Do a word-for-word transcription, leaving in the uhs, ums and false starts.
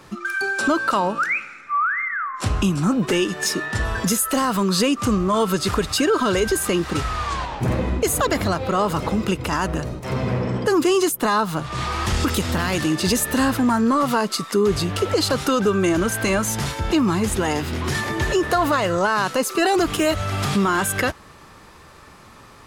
no call e no date. Destrava um jeito novo de curtir o rolê de sempre. E sabe aquela prova complicada? Também destrava. Porque Trident destrava uma nova atitude que deixa tudo menos tenso e mais leve. Então vai lá, tá esperando o quê? Masca